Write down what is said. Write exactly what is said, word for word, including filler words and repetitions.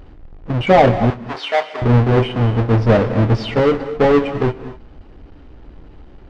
Control and disrupt the innovation of the Gazette and destroy the forgery